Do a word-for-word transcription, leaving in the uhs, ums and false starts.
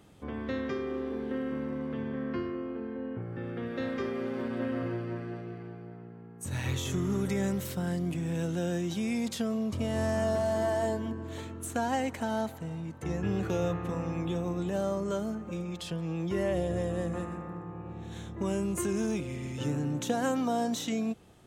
在书店翻阅了一整天，在咖啡店和朋友聊了一整夜，文字语言占满心。